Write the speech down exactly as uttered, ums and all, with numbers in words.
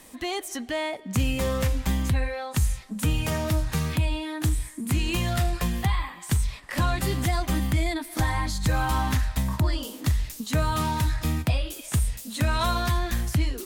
Bits to bet, deal. Turtles, deal. Hands, deal. Fast. Cards are dealt within a flash. Draw. Queen, draw. Ace, draw. Two.